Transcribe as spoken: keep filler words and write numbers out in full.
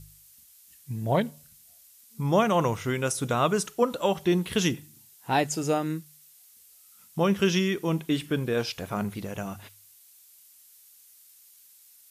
Moin. Moin Onno, schön, dass du da bist und auch den Krischi. Hi zusammen. Moin Krischi und ich bin der Stefan wieder da.